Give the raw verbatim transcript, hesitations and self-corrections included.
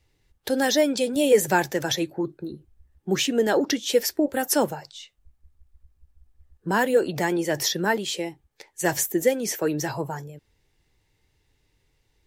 To narzędzie nie jest warte waszej kłótni. Musimy nauczyć się współpracować. Mario i Dani zatrzymali się, zawstydzeni swoim zachowaniem.